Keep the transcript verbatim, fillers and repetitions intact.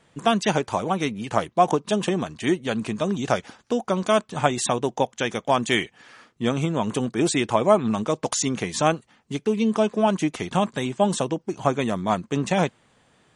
唔單止係台灣嘅議題，包括爭取民主、人權等議題，都更加係受到國際嘅關注。楊憲宏仲表示，台灣唔能夠獨善其身，亦都應該關注其他地方受到迫害嘅人民，並且係